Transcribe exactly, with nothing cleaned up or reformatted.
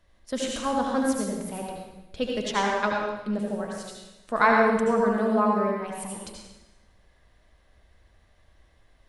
So she called a huntsman and said, "Take the child out in the forest, for I will endure her no longer in my sight."